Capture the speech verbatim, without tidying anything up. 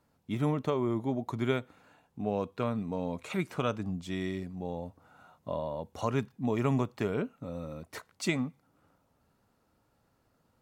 이름을 다 외우고 뭐 그들의 뭐 어떤 뭐 캐릭터라든지 뭐 어, 버릇 뭐 이런 것들 어, 특징